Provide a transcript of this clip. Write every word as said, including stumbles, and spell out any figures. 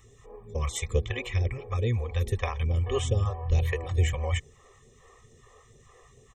فارسیکاتور کرار برای مدت تقریبا دو ساعت در خدمت شما.